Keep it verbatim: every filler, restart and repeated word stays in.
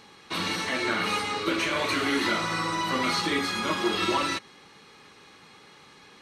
And now, the Channel two News Hour from the state's number one